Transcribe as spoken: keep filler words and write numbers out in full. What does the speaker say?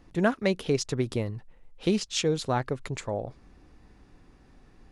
Do not make haste to begin. Haste shows lack of control.